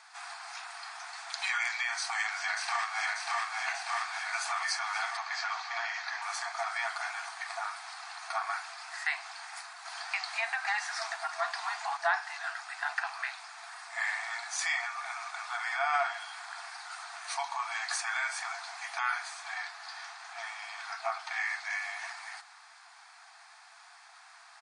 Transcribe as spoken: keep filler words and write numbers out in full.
Y hoy en día estoy en el director de, director de, director de la servicio de electrofisiología y estimulación cardíaca en el hospital Carmel. Sí. Entiendo que ese es un departamento muy importante en el hospital Carmel. Eh, sí, en, en, en realidad el, el foco de excelencia de este hospital es eh, eh, la parte de